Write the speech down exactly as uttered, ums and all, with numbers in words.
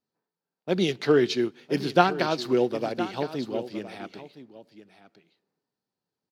Let me encourage you. It is not God's will that I be healthy, wealthy, and happy.